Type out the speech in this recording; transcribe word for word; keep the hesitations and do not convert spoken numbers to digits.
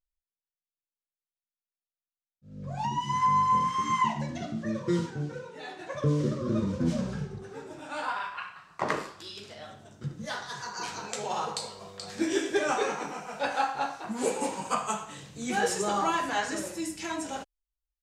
Evil. That's just not right, man. This, this counts like